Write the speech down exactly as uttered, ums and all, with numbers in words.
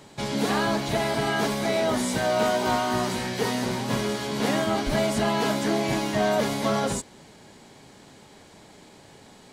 How can I feel so lost in a place I've dreamed of for